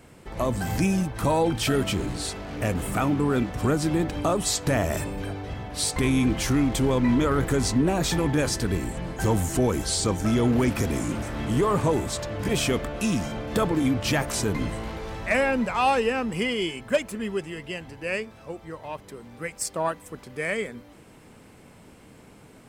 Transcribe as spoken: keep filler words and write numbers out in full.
of The Called Churches and founder and president of STAND. Staying true to America's national destiny, the voice of the awakening. Your host, Bishop E W Jackson. And I am he. Great to be with you again today. Hope you're off to a great start for today. And